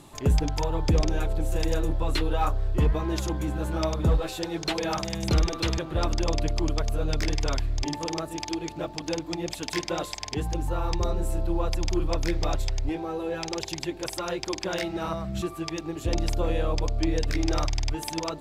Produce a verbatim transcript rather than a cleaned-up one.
Jestem porobiony jak w tym serialu Pazura. Jebany show biznes na ogrodach się nie buja. Znamy trochę prawdy o tych kurwach celebrytach, informacji, których na pudelku nie przeczytasz. Jestem załamany sytuacją, kurwa wybacz. Nie ma lojalności, gdzie kasa i kokaina. Wszyscy w jednym rzędzie, stoję obok, piję drina. Wysyła